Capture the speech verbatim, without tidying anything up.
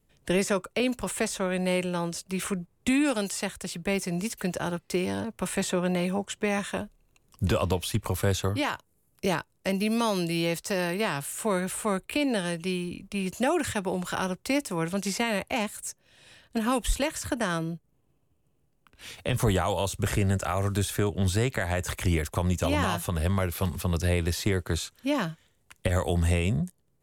Er is ook één professor in Nederland die voortdurend zegt dat je beter niet kunt adopteren. Professor René Hoksbergen. De adoptieprofessor. Ja, ja. En die man die heeft uh, ja, voor, voor kinderen die, die het nodig hebben om geadopteerd te worden, want die zijn er echt, een hoop slechts gedaan. En voor jou als beginnend ouder dus veel onzekerheid gecreëerd. Kwam niet allemaal ja. van hem, maar van, van het hele circus ja. eromheen.